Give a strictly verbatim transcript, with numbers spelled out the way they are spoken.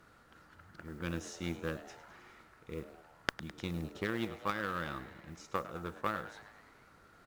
you're going to see that it you can carry the fire around and start other fires.